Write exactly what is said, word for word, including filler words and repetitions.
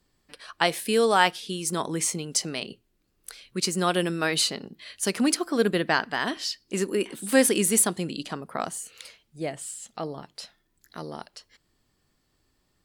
I feel like he's not listening to me, which is not an emotion. So can we talk a little bit about that? Is it, firstly, is this something that you come across? Yes, a lot, a lot.